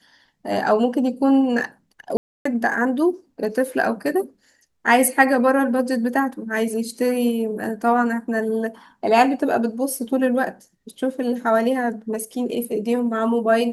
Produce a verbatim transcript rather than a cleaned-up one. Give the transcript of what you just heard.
آه، او ممكن يكون واحد عنده طفل او كده عايز حاجة بره البادجت بتاعته، عايز يشتري. طبعا احنا ال- العيال بتبقى بتبص طول الوقت، بتشوف اللي حواليها ماسكين ايه في ايديهم، معاه موبايل